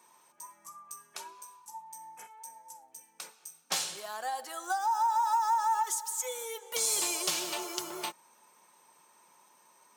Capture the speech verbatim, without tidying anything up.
Я родилась в Сибири.